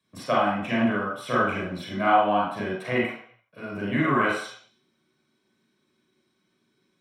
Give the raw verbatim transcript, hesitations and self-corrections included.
Einstein gender surgeons who now want to take uh, the uterus